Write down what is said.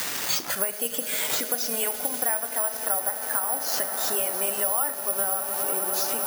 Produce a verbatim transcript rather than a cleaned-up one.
Tu vai ter que, tipo assim, eu comprava aquelas fraldas calça, que é melhor quando ela, eles ficam